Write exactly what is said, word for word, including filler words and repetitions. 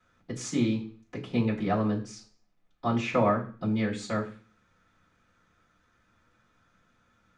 At sea, the king of the elements. On shore, a mere serf.